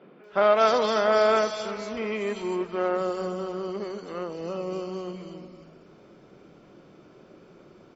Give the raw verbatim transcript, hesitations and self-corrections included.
حرمت می بودم